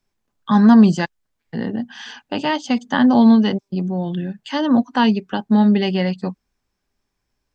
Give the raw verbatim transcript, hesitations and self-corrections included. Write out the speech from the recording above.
Anlamayacak şeyleri ve gerçekten de onun dediği gibi oluyor. Kendimi o kadar yıpratmama bile gerek yok.